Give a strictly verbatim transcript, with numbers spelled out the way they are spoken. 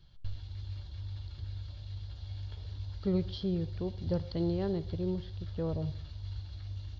включи ютуб дартаньян и три мушкетера